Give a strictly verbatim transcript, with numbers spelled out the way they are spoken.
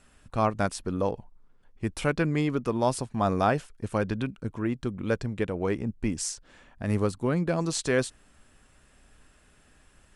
car that's below. He threatened me with the loss of my life if I didn't agree to let him get away in peace. And he was going down the stairs